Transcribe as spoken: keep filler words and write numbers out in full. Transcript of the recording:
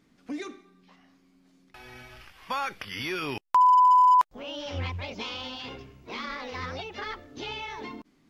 Will you? Fuck you. We represent the Lollipop Guild.